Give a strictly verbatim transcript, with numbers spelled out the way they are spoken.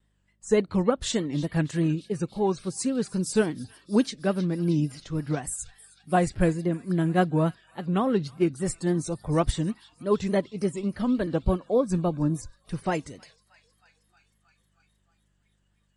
said corruption in the country is a cause for serious concern, which government needs to address. Vice President Mnangagwa acknowledged the existence of corruption, noting that it is incumbent upon all Zimbabweans to fight it.